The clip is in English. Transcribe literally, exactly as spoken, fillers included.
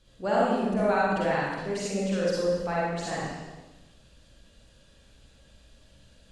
Well, you can throw out the draft. Your signature is worth five percent.